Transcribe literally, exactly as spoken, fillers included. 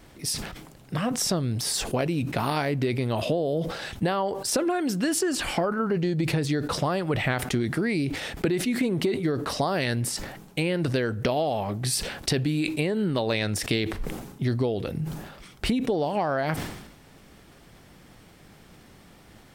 He's not some sweaty guy digging a hole. Now, sometimes this is harder to do because your client would have to agree, but if you can get your clients and their dogs to be in the landscape, you're golden. People are, after